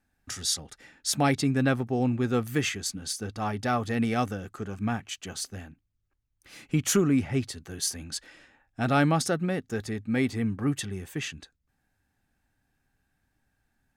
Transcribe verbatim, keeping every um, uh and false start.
assault, smiting the Neverborn with a viciousness that I doubt any other could have matched just then. He truly hated those things, and I must admit that it made him brutally efficient.